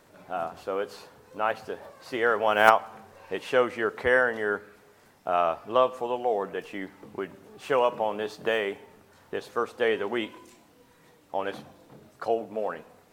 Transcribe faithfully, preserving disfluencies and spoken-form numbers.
Uh, so it's nice to see everyone out. It shows your care and your uh, love for the Lord that you would show up on this day, this first day of the week, on this cold morning.